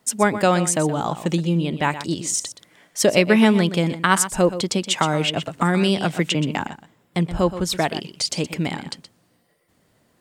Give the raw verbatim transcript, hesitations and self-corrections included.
weren't going so well for the Union back east. So Abraham Lincoln asked Pope to take charge of the Army of Virginia, and Pope was ready to take command.